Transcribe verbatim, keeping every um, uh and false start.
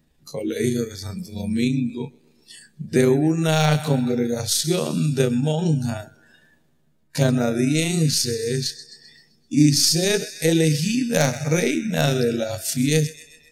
Colegio de Santo Domingo, de una congregación de monjas canadienses y ser elegida reina de la fiesta